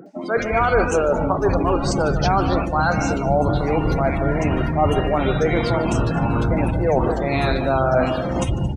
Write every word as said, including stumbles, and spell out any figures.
Setting out is uh, probably the most uh, challenging class in all the fields, in my opinion. It's probably one of the biggest ones in the field. And uh,